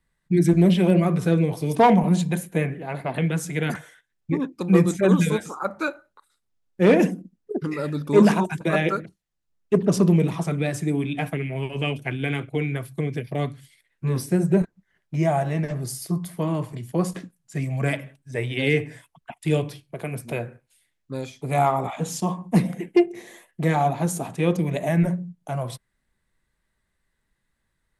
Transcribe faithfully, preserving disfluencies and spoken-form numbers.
ما سيبناش غير معاد بسببنا مخصوص، طبعا ما رحناش الدرس تاني يعني، احنا رايحين بس كده طب ما قابلتوش نتسلى صدفة بس. حتى؟ ايه؟ ما ايه قابلتوش اللي حصل صدفة بقى؟ حتى؟ ايه التصادم اللي حصل بقى يا سيدي واللي قفل الموضوع ده وخلانا كنا في قمه الاحراج؟ ان مم. الاستاذ ده جه علينا بالصدفه في الفصل زي مراقب، زي ايه، احتياطي مكان استاذ. ماشي. جه على حصه جه على حصه احتياطي ولقانا انا